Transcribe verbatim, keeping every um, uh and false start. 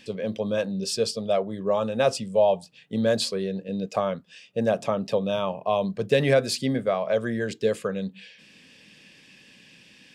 of implementing the system that we run, and that's evolved immensely in, in the time, in that time till now. Um, but then you have the scheme eval. Every year is different, and